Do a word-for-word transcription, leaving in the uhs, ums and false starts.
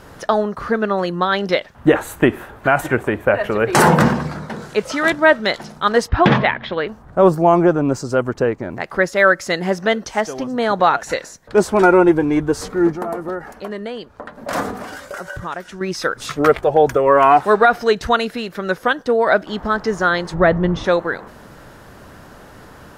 its own criminally minded. Yes, thief. Master thief, actually. It's here in Redmond, on this post, actually. That was longer than this has ever taken. That Chris Erickson has been testing mailboxes. This one, I don't even need the screwdriver. In the name of product research. Rip the whole door off. We're roughly twenty feet from the front door of Epoch Design's Redmond showroom.